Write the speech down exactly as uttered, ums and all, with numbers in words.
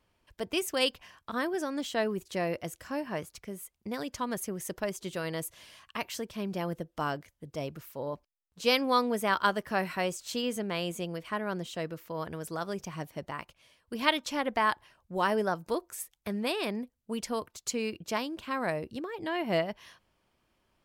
But this week, I was on the show with Jo as co-host because Nellie Thomas, who was supposed to join us, actually came down with a bug the day before. Jen Wong was our other co-host. She is amazing. We've had her on the show before and it was lovely to have her back. We had a chat about why we love books and then we talked to Jane Caro. You might know her.